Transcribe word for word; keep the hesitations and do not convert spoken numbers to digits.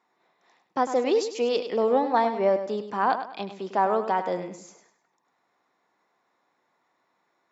Pasir Ris Street, Lorong one Realty Park and Figaro Gardens